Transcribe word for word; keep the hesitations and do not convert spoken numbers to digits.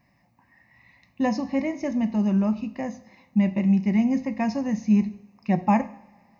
Las sugerencias metodológicas me permitiré en este caso decir que aparte